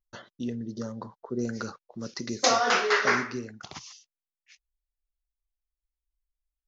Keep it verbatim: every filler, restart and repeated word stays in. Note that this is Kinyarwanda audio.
iyo miryango kurenga ku mategeko ayigenga